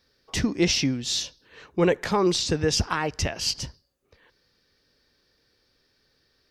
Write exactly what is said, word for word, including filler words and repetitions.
two issues when it comes to this eye test.